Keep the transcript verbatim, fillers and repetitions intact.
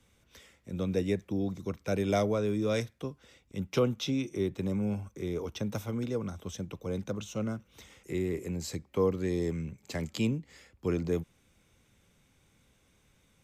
en donde ayer tuvo que cortar el agua debido a esto. En Chonchi eh, tenemos eh, ochenta familias, unas doscientas cuarenta personas eh, en el sector de Chanquín por el de